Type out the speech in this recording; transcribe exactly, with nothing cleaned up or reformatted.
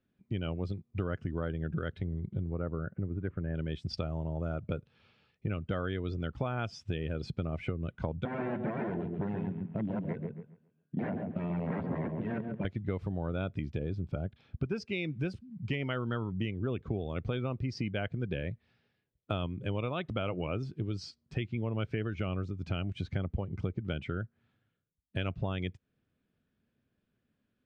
you know, wasn't directly writing or directing and whatever. And it was a different animation style and all that. But, you know, Daria was in their class. They had a spinoff show called Daria. Daria was brilliant. I loved it. Yeah. Uh, yeah. I could go for more of that these days, in fact. But this game, this game I remember being really cool. And I played it on P C back in the day. Um, and what I liked about it was it was taking one of my favorite genres at the time, which is kind of point and click adventure, and applying it